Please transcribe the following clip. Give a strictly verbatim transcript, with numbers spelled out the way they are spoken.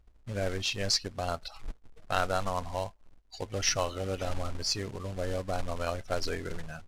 این روشی است که بعد بعداً آنها خود را شاغل در مهندسی علوم و یا برنامه‌های فضایی ببینند.